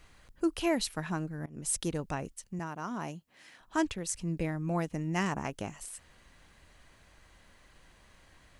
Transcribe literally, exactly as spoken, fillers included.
Who cares for hunger and mosquito bites? Not I. Hunters can bear more than that, I guess.